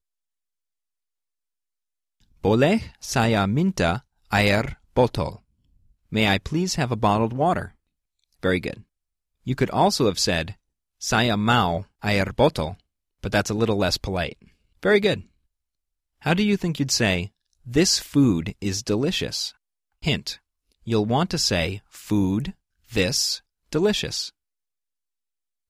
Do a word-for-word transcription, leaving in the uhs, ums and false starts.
Boleh saya minta air botol? May I please have a bottled water? Very good. You could also have said, saya mau air botol, but that's a little less polite. Very good. How do you think you'd say, this food is delicious? Hint, you'll want to say, food, this, delicious.